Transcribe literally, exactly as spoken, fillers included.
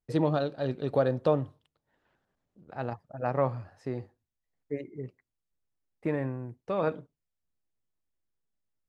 Decimos al- al- el cuarentón, a la, a la roja, sí. Eh, eh, tienen todo.